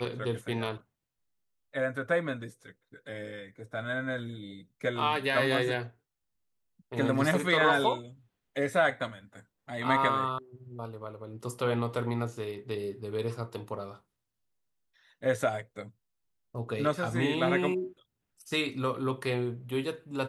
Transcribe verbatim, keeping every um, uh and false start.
de- creo que del se final. llama. El Entertainment District, eh, que están en el, que Ah, el, ya, vamos a ya, decir, ya. que En el el demonio Distrito Rojo. final, exactamente, ahí me quedé. Ah, vale, vale, vale. Entonces todavía no terminas de, de, de ver esa temporada. Exacto. Ok, No sé a si la recom- mí sí, lo, lo que yo ya la